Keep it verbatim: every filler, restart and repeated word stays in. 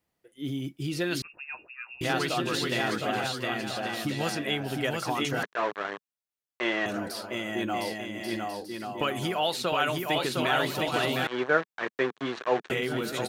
he he's in a he has to understand that he wasn't able to get a contract outright. And, and you know, and, you know, you know, but he also, I don't think is married to playing either. I think he's okay with just